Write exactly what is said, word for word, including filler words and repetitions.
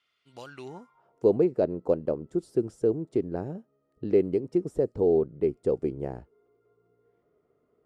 Bó lúa vừa mới gặt còn đọng chút sương sớm trên lá, lên những chiếc xe thồ để trở về nhà.